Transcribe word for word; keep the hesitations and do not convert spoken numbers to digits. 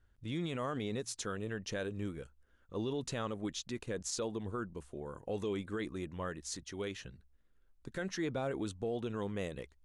The Union Army in its turn entered Chattanooga, a little town of which Dick had seldom heard before, although he greatly admired its situation. The country about it was bold and romantic,